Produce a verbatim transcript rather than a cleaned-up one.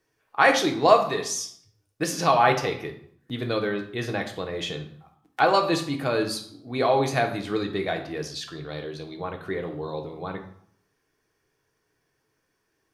I actually love this. This is how I take it, even though there is an explanation. I love this because we always have these really big ideas as screenwriters, and we want to create a world, and we want to